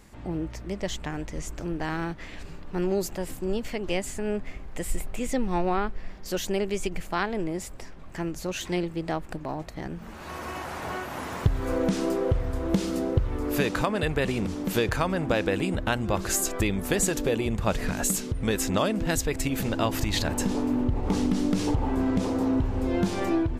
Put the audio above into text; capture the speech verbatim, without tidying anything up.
und Widerstand ist. Und da, man muss das nie vergessen, dass es diese Mauer, so schnell wie sie gefallen ist, kann so schnell wieder aufgebaut werden. Willkommen in Berlin. Willkommen bei Berlin Unboxed, dem Visit Berlin Podcast mit neuen Perspektiven auf die Stadt.